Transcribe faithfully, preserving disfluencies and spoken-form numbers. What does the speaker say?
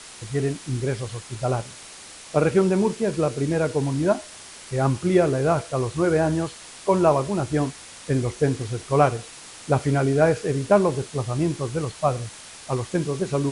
requieren ingresos hospitalarios. La región de Murcia es la primera comunidad que amplía la edad hasta los nueve años con la vacunación en los centros escolares. La finalidad es evitar los desplazamientos de los padres a los centros de salud